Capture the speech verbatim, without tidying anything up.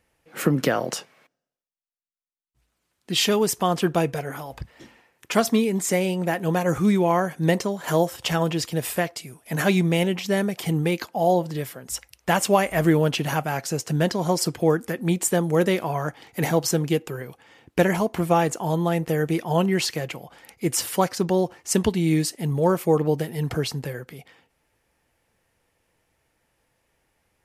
from Geld. The show is sponsored by BetterHelp. Trust me in saying that no matter who you are, mental health challenges can affect you, and how you manage them can make all of the difference. That's why everyone should have access to mental health support that meets them where they are and helps them get through. BetterHelp provides online therapy on your schedule. It's flexible, simple to use, and more affordable than in-person therapy.